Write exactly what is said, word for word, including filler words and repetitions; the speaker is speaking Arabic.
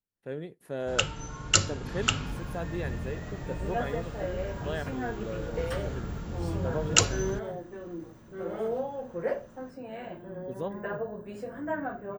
فاهمني؟ ف انت متخيل الست ساعات دي يعني زي كنت ربع يوم ضايع في الموضوع. 오, 그래? 삼 층에. بالظبط. 나보고 미식 한 달만 배워.